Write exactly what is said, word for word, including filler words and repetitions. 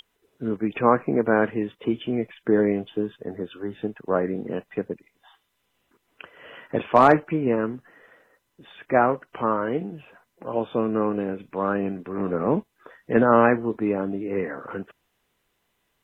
We will be talking about his teaching experiences and his recent writing activities. At five p.m., Scout Pines, also known as Brian Bruno, and I will be on the air.